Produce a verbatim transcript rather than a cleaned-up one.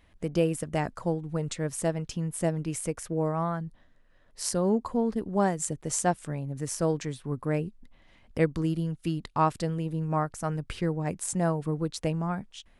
The days of that cold winter of seventeen seventy-six wore on. So cold it was that the suffering of the soldiers were great, their bleeding feet often leaving marks on the pure white snow over which they marched.